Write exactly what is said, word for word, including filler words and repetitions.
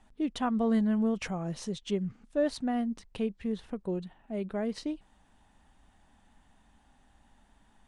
You tumble in and we'll try, says Jim. First man to keep you for good, eh, Gracie?